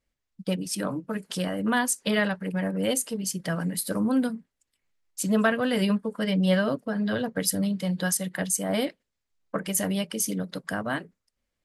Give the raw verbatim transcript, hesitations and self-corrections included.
de visión, porque además era la primera vez que visitaba nuestro mundo. Sin embargo, le dio un poco de miedo cuando la persona intentó acercarse a él, porque sabía que si lo tocaban,